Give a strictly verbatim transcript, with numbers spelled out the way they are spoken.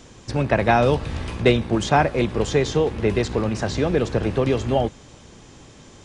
encargado de impulsar el proceso de descolonización de los territorios no autónomos.